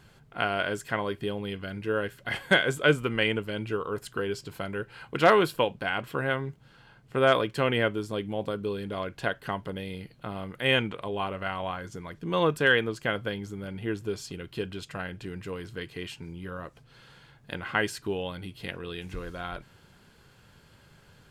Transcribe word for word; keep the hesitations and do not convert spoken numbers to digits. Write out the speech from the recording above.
uh, as kind of like the only Avenger, I, as, as the main Avenger, Earth's greatest defender, which I always felt bad for him for that. Like, Tony had this like multi-billion dollar tech company um, and a lot of allies in like the military and those kind of things. And then here's this, you know, kid just trying to enjoy his vacation in Europe in high school, and he can't really enjoy that.